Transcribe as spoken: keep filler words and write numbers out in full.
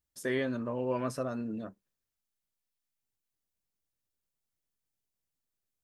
نفسيا اللي هو مثلا